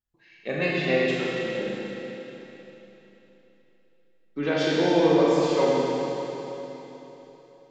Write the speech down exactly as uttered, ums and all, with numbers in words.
energética assim, velho. Tu já chegou a assistir algum?